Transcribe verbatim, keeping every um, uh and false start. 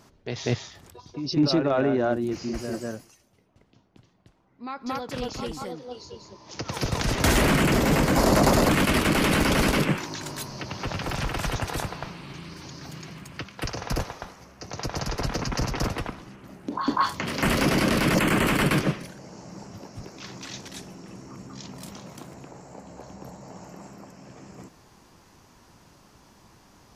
Miss पीछे गाड़ी आ रही है पीछे इधर। Mark the location.